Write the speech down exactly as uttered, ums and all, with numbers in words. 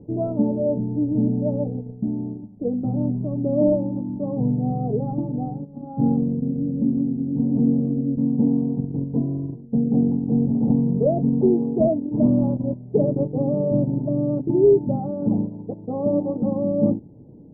decirte que más o menos soñarían así. No existe nadie que me dé la vida de todos los